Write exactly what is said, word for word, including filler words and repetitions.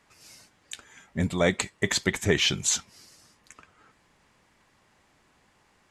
And like expectations.